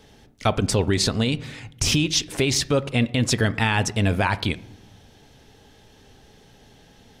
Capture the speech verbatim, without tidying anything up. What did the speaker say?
up until recently, teach Facebook and Instagram ads in a vacuum.